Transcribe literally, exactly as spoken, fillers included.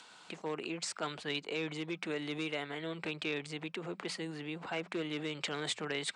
For it comes with eight G B, twelve G B RAM and one twenty-eight G B, two fifty-six G B, five twelve G B internal storage.